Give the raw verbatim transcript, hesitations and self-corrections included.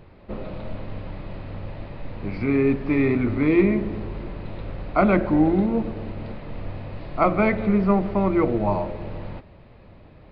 J'ai été élevé à la cour avec les enfants du roi.